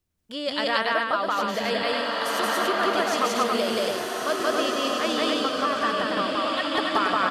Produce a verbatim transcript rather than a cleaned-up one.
ꯒꯤ ꯑꯔꯥꯟꯕ ꯄꯥꯎꯁꯤꯡꯗ ꯑꯩ ꯑꯁꯨꯛꯀꯤ ꯃꯇꯤꯛ ꯁꯥꯎꯅꯤꯡꯂꯦ ꯃꯗꯨꯗꯤ ꯑꯩ ꯃꯈꯥ ꯇꯥꯅ ꯄꯥꯎ ꯑꯃꯠꯇ